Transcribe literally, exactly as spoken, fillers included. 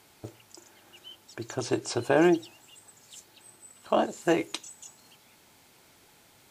because it's a very quite thick